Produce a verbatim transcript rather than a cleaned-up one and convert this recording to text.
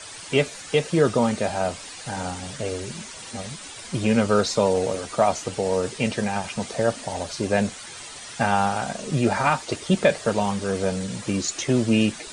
if if you're going to have uh, a you know, universal or across the board international tariff policy, then uh, you have to keep it for longer than these two week